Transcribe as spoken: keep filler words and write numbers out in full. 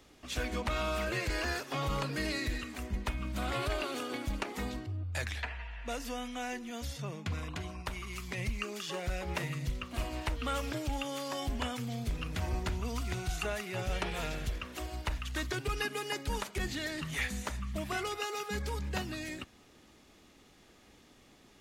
Shake your body on me. Ah. Aigle. Bazwanga nyoso balingi meyo jamais. Mamu, mamu, yo Zayana. Je peux te donner, donner tout ce que j'ai. Yes. On va lever, lever toute l'année.